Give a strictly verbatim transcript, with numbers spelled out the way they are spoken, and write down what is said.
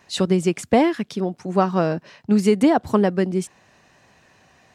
sur des experts qui vont pouvoir euh, nous aider à prendre la bonne décision.